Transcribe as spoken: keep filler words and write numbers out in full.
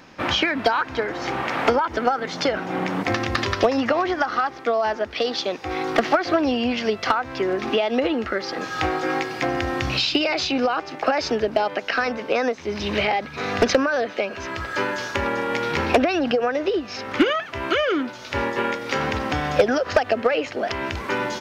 Sure, doctors, but lots of others too. When you go into the hospital as a patient, the first one you usually talk to is the admitting person. She asks you lots of questions about the kinds of illnesses you've had and some other things. And then you get one of these. Mm-mm. It looks like a bracelet.